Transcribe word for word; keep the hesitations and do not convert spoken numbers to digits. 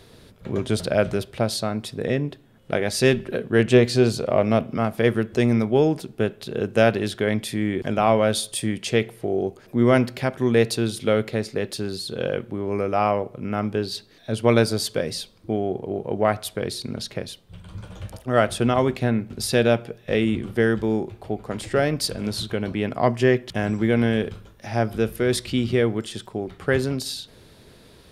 We'll just add this plus sign to the end. Like I said, regexes are not my favorite thing in the world, but uh, that is going to allow us to check for, we want capital letters, lowercase letters, uh, we will allow numbers as well as a space, or, or a white space in this case. All right, so now we can set up a variable called constraint, and this is going to be an object, and we're going to have the first key here, which is called presence.